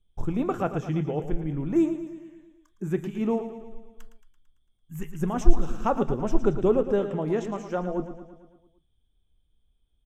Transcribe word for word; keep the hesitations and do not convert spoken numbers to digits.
אוכלים אחד את השני באופן מילולי, זה כאילו, זה, זה משהו רחב יותר, זה משהו גדול יותר, כלומר יש משהו שהיה מאוד